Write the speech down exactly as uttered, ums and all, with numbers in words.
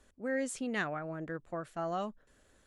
Where is he now, I wonder, poor fellow?